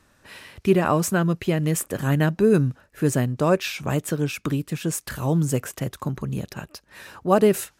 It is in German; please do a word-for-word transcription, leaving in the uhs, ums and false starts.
die der Ausnahmepianist Rainer Böhm für sein deutsch-schweizerisch-britisches Traumsextett komponiert hat. What If